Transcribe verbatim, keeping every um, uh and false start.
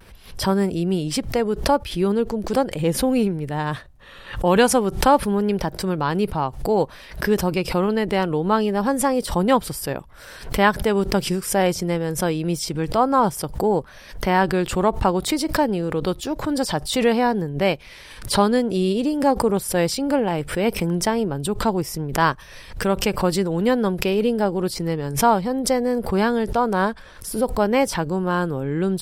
저는 이미 이십 대부터 비혼을 꿈꾸던 애송이입니다. 어려서부터 부모님 다툼을 많이 봐왔고 그 덕에 결혼에 대한 로망이나 환상이 전혀 없었어요. 대학 때부터 기숙사에 지내면서 이미 집을 떠나왔었고 대학을 졸업하고 취직한 이후로도 쭉 혼자 자취를 해왔는데 저는 이 일 인 가구로서의 싱글 라이프에 굉장히 만족하고 있습니다. 그렇게 거진 오 년 넘게 일 인 가구로 지내면서 현재는 고향을 떠나 수도권의 자그마한 원룸